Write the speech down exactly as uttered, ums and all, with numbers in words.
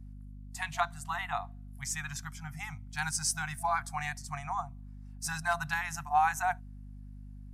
Ten chapters later, we see the description of him. Genesis thirty-five, twenty-eight to twenty-nine. It says, now the days of Isaac